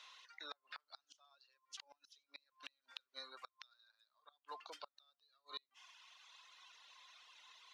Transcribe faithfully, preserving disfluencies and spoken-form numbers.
लगभग अंदाज है पवन सिंह ने अपने इंटरव्यू में बताया है। और आप लोग को बता दें और एक